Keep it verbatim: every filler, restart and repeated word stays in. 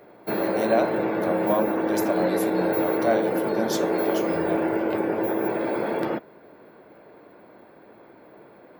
Gainera, kanpoan protestan ari zirenen aurka egin zuten segurtasun indarrek.